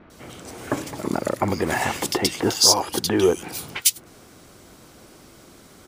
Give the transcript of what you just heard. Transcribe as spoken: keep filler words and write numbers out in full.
No matter, I'm gonna have to take this off to do it.